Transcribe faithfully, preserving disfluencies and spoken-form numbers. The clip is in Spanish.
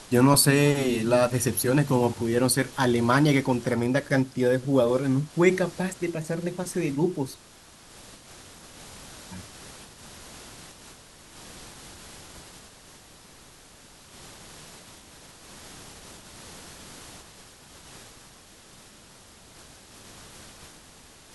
Yo no sé las decepciones como pudieron ser Alemania, que con tremenda cantidad de jugadores no fue capaz de pasar de fase de grupos.